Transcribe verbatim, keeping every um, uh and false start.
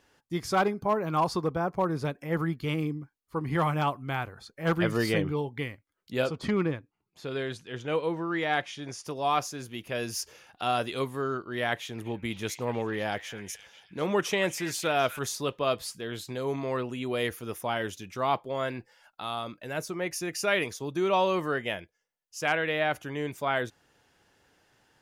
the exciting part and also the bad part is that every game from here on out matters. Every, every single game. game. Yep. So tune in. So there's there's no overreactions to losses because uh, the overreactions will be just normal reactions. No more chances uh, for slip-ups. There's no more leeway for the Flyers to drop one. Um, and that's what makes it exciting. So we'll do it all over again. Saturday afternoon, Flyers.